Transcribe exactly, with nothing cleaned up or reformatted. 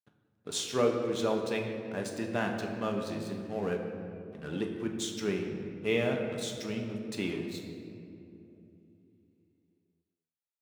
The stroke resulting, as did that of Moses in Horeb, in a liquid stream, here a stream of tears.